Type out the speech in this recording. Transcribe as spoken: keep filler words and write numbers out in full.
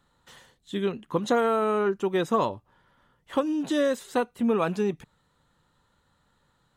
지금 검찰 쪽에서 현재 수사팀을 완전히